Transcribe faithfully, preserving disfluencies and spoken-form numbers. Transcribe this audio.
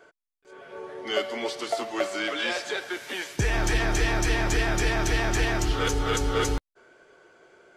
Но я думал, что с тобой заебись. Блять, это пиздец.